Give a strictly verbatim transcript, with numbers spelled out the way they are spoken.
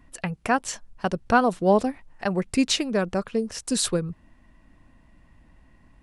and Cat had a pan of water and were teaching their ducklings to swim.